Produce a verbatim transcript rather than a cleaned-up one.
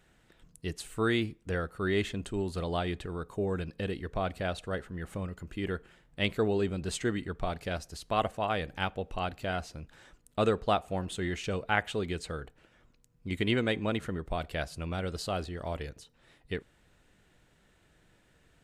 It's free. There are creation tools that allow you to record and edit your podcast right from your phone or computer. Anchor will even distribute your podcast to Spotify and Apple Podcasts and other platforms so your show actually gets heard. You can even make money from your podcast no matter the size of your audience. It